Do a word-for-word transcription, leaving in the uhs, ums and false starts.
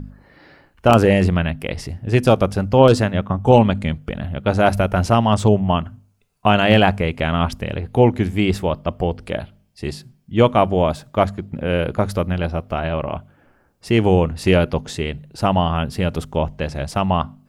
Tämä on se ensimmäinen keissi. Ja sitten sä otat sen toisen, joka on kolmekymppinen, joka säästää tämän saman summan aina eläkeikään asti, eli kolmekymmentäviisi vuotta putkeen. Siis joka vuosi kaksituhattaneljäsataa euroa sivuun sijoituksiin, samaan sijoituskohteeseen, sama